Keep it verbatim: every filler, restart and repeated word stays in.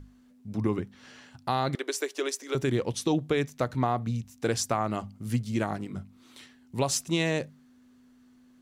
budovy. A kdybyste chtěli z této ideje odstoupit, tak má být trestána vydíráním. Vlastně